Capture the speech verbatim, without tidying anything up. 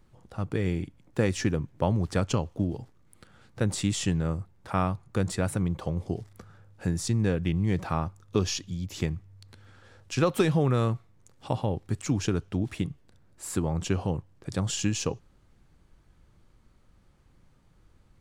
他被带去了保姆家照顾哦。但其实呢，他跟其他三名同伙狠心的凌虐他二十一天，直到最后呢，浩浩被注射了毒品，死亡之后才将尸首